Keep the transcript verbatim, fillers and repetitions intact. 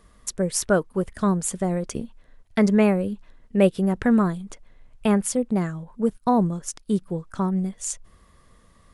Jasper spoke with calm severity, and Mary, making up her mind, answered now with almost equal calmness.